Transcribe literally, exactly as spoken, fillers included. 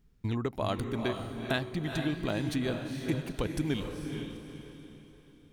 നിങ്ങളുടെ പാഠത്തിന്റെ ആക്ടിവിറ്റികൾ പ്ലാൻ ചെയ്യാൻ എനിക്ക് പറ്റുന്നില്ല.